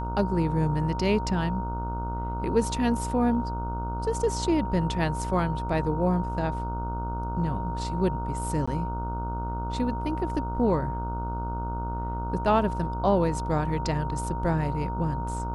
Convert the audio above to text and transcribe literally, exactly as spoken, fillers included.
ugly room in the daytime, it was transformed just as she had been transformed by the warmth of... No, she wouldn't be silly. She would think of the poor. The thought of them always brought her down to sobriety at once.